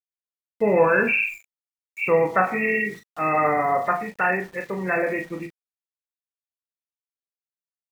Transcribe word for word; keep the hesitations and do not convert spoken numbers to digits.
force. So, paki, uh, paki-type itong lalagay ko dito.